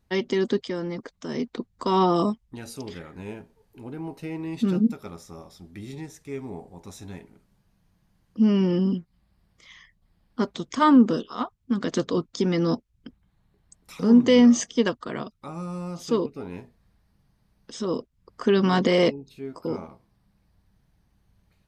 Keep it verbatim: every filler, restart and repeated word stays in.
働いてる時はネクタイとか、いや、そうだよね。俺も定年しちゃっうん、たからさ、そのビジネス系もう渡せないのよ。うん。あとタンブラーなんかちょっと大きめの。タ運ンブラー。転好きだから、ああ、そういうこそとね。う、そう、車で、運転中こう、か。